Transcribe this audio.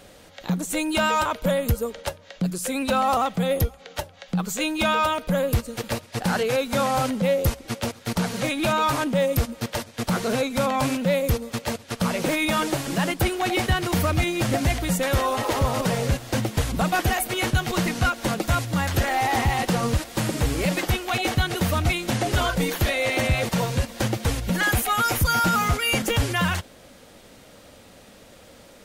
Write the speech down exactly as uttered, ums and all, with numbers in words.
I can sing your praise, oh, I can sing your praise. I can sing your praises. I can hear your name. I can hear your name. I can hear your name. I can hear your name. Now the thing what you done do for me can make me say, oh, oh. Baba bless me and don't put it back on top my bread, oh. Everything what you done do for me, no be faithful. Not so, so original.